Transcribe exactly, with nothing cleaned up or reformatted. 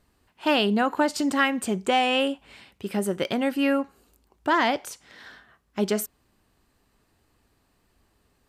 Hey, no question time today because of the interview, but I just